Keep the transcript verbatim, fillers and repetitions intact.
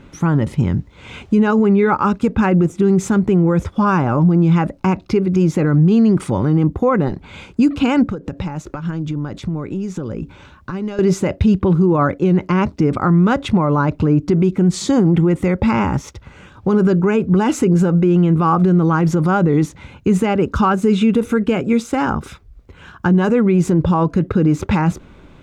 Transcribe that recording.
front of him. You know, when you're occupied with doing something worthwhile, when you have activities that are meaningful and important, you can put the past behind you much more easily. I notice that people who are inactive are much more likely to be consumed with their past. One of the great blessings of being involved in the lives of others is that it causes you to forget yourself. Another reason Paul could put his past